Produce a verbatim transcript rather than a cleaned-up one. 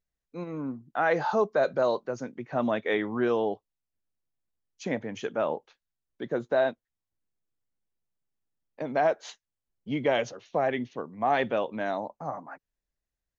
mm, I hope that belt doesn't become like a real championship belt, because that, and that's, you guys are fighting for my belt now. Oh my,